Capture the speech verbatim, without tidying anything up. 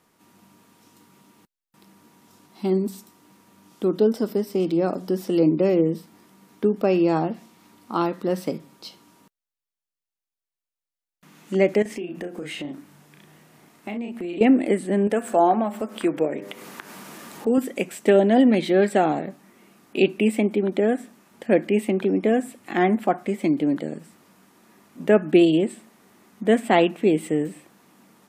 Hence, total surface area of the cylinder is two pi r, r plus h. Let us read the question. An aquarium is in the form of a cuboid, whose external measures are eighty centimeters, thirty centimeters and forty centimeters. The base, the side faces